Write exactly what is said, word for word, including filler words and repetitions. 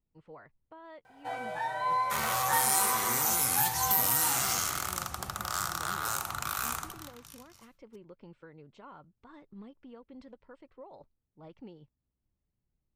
for, but you didn't including those who aren't actively looking for a new job, but might be open to the perfect role, like me.